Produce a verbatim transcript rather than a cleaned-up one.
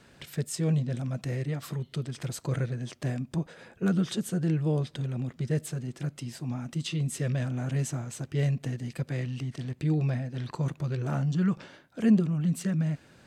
Perfezioni della materia, frutto del trascorrere del tempo, la dolcezza del volto e la morbidezza dei tratti somatici, insieme alla resa sapiente dei capelli, delle piume e del corpo dell'angelo, rendono l'insieme